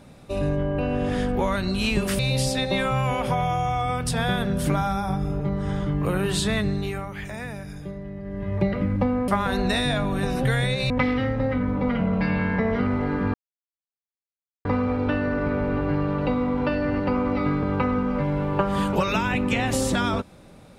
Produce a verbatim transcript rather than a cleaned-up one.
Weren't you facing your heart and flowers in your hair? Fine there with grey. Well, I guess I'll